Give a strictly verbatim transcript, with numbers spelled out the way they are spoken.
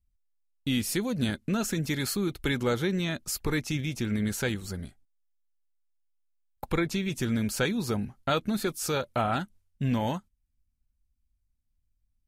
И сегодня нас интересуют предложения с противительными союзами. К противительным союзам относятся «а», «но»,